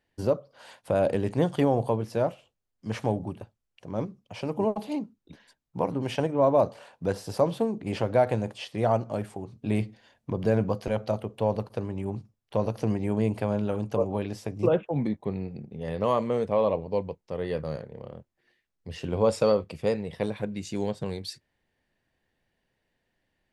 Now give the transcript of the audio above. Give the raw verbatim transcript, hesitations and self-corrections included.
بالظبط. فالاتنين قيمة مقابل سعر مش موجودة، تمام، عشان نكون واضحين. برضو مش هنكذب على بعض. بس سامسونج يشجعك انك تشتريه عن ايفون. ليه؟ مبدئيا البطارية بتاعته بتقعد اكتر من يوم، بتقعد اكتر من يومين كمان لو انت موبايل لسه جديد. الايفون بيكون يعني نوعا ما متعود على موضوع البطاريه ده، يعني ما مش اللي هو سبب كفايه ان يخلي حد يسيبه مثلا ويمسك